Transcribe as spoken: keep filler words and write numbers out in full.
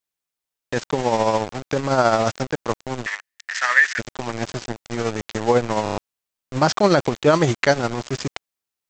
Es como un tema bastante profundo, ¿sabes? Es como en ese sentido de que, bueno, más con la cultura mexicana, no sé si